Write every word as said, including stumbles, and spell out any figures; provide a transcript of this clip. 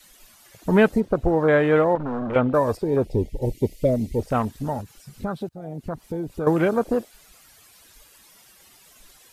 Om jag tittar på vad jag gör av med under en dag så är det typ åttiofem procent mat. Kanske tar jag en kaffe ute och relativt